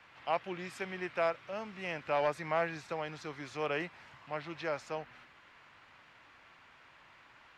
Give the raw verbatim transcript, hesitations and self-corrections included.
a Polícia Militar Ambiental. As imagens estão aí no seu visor aí, uma judiação